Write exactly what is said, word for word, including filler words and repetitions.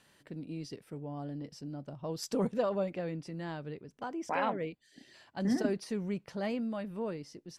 Couldn't use it for a while, and it's another whole story that I won't go into now, but it was bloody scary. Wow. And mm. so to reclaim my voice, it was